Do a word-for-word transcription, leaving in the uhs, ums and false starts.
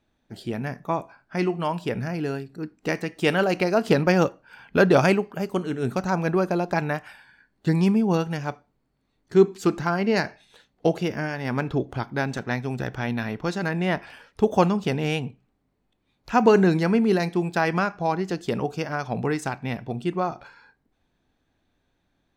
เขียนน่ะก็ให้ลูกน้องเขียนให้เลยก็แกจะเขียนอะไรแกก็เขียนไปเถอะแล้วเดี๋ยวให้ลูกให้คนอื่นๆเขาทำกันด้วยกันแล้วกันนะอย่างนี้ไม่เวิร์กนะครับคือสุดท้ายเนี่ย โอ เค อาร์ เนี่ยมันถูกผลักดันจากแรงจูงใจภายในเพราะฉะนั้นเนี่ยทุกคนต้องเขียนเองถ้าเบอร์หนึ่งยังไม่มีแรงจูงใจมากพอที่จะเขียน โอ เค อาร์ ของบริษัทเนี่ยผมคิดว่า